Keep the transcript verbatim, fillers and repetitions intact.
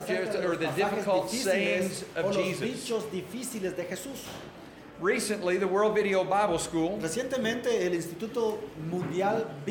or the difficult sayings of Jesus. Dichos difíciles de Jesús. Recently, the World Video Bible School Recientemente el Instituto Mundial